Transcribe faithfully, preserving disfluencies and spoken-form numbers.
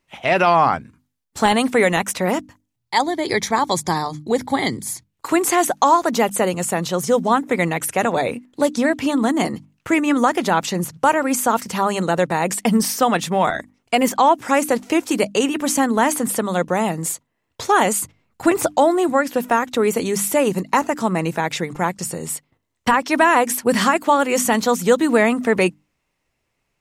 head on. Planning for your next trip? Elevate your travel style with Quince. Quince has all the jet-setting essentials you'll want for your next getaway, like European linen, premium luggage options, buttery soft Italian leather bags, and so much more. And is all priced at fifty to eighty percent less than similar brands. Plus, Quince only works with factories that use safe and ethical manufacturing practices. Pack your bags with high-quality essentials you'll be wearing for vacation.